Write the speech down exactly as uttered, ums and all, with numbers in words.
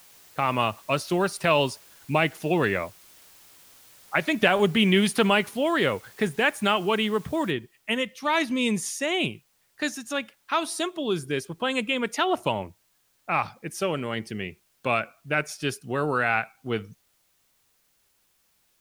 comma, a source tells Mike Florio. I think that would be news to Mike Florio because that's not what he reported. And it drives me insane because it's like, how simple is this? We're playing a game of telephone. Ah, it's so annoying to me. But that's just where we're at with